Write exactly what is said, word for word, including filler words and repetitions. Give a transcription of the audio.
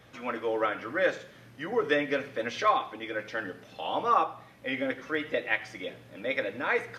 you want to go around your wrist, you are then going to finish off, and you're going to turn your palm up, and you're going to create that X again, and make it a nice